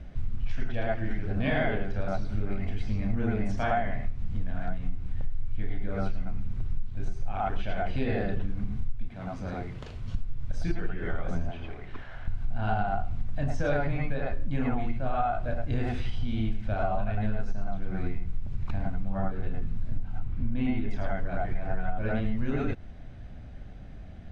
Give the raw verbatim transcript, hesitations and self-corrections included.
trajectory for the narrative to us was really interesting and really inspiring. You know, I mean, here he goes from this awkward shy kid who becomes like a superhero essentially. Uh, and so I think that, you know, we thought that if he fell, and I know that sounds really kind of morbid and, and maybe it's hard to wrap your head around, but I mean, really